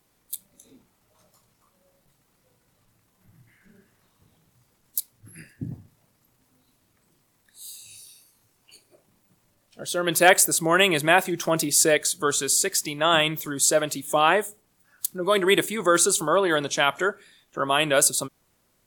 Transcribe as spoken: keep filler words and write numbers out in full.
Our sermon text this morning is Matthew twenty-six, verses sixty-nine through seventy-five. I'm going to read a few verses from earlier in the chapter to remind us of some